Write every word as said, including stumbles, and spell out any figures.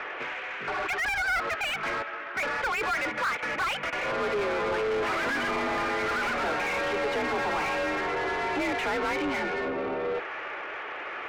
So Reborn is caught, right? Would you like to talk? Okay, he's a gentle boy. Here, try riding him.